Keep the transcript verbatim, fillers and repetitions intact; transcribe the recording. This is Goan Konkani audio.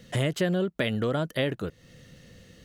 हें चॅनल पँडोरांत ऍड कर